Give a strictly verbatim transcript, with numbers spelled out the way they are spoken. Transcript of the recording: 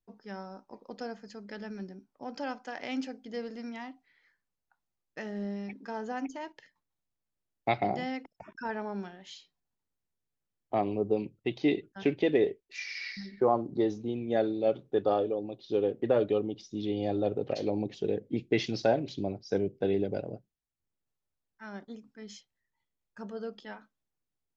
Yok ya, o, o tarafa çok gelemedim. O tarafta en çok gidebildiğim yer e, Gaziantep, bir Aha, de Kahramanmaraş. anladım. Peki Türkiye'de şu an gezdiğin yerler de dahil olmak üzere, bir daha görmek isteyeceğin yerler de dahil olmak üzere ilk beşini sayar mısın bana sebepleriyle beraber? Ha, ilk beş Kapadokya.